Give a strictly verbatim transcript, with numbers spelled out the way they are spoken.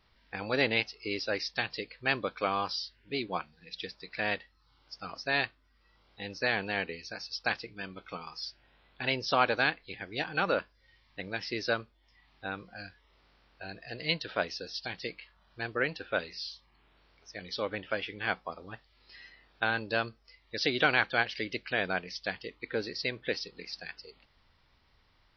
and within it is a static member class v one. It's just declared, starts there, ends there, and there it is. That's a static member class. And inside of that you have yet another thing. This is um, um, a, an, an interface, a static member interface. That's the only sort of interface you can have, by the way. And um, you'll see you don't have to actually declare that it's static because it's implicitly static.